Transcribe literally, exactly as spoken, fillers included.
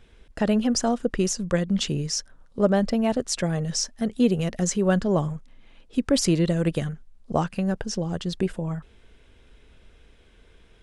cutting himself a piece of bread and cheese, lamenting at its dryness, and eating it as he went along, he proceeded out again, locking up his lodge as before.